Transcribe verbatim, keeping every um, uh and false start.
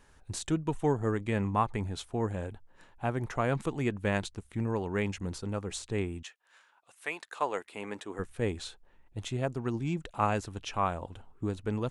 and stood before her again mopping his forehead, having triumphantly advanced the funeral arrangements another stage. A faint color came into her face, and she had the relieved eyes of a child who has been left